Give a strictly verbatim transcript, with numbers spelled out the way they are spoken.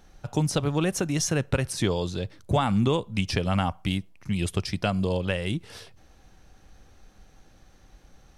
La consapevolezza di essere preziose, quando, dice la Nappi, io sto citando lei,